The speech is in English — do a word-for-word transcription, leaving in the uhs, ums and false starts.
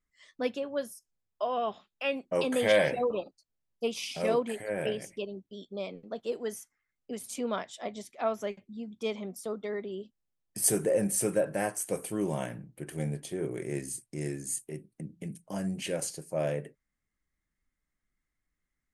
Like it was, oh, and okay. and they showed it. They showed okay. his face getting beaten in. Like it was, it was too much. I just, I was like, you did him so dirty. So the, and so that that's the through line between the two is is it an, an unjustified